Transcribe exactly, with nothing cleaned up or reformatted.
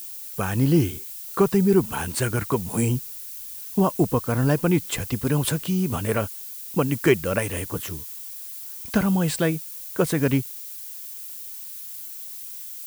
पानीले कतै मेरो भान्साघरको भुइँ वा उपकरणलाई पनि क्षति पुर्याउँछ कि भनेर म निकै डराइरहेको छु। तर म यसलाई कसै गरी